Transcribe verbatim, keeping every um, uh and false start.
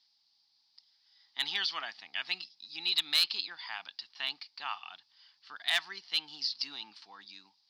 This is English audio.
And here's what I think. I think you need to make it your habit to thank God for everything He's doing for you